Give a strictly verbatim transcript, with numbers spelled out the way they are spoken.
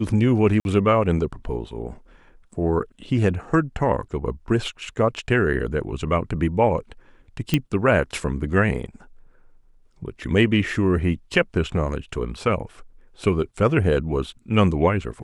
knew what he was about in the proposal, for he had heard talk of a brisk Scotch terrier that was about to be bought to keep the rats from the grain. But you may be sure he kept this knowledge to himself, so that Featherhead was none the wiser for